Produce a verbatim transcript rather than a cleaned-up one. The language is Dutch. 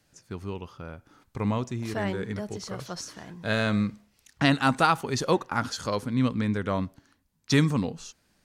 Veelvuldig uh, promoten hier fijn, in de, in de podcast. Dat is alvast fijn. Um, en aan tafel is ook aangeschoven niemand minder dan Jim van Os.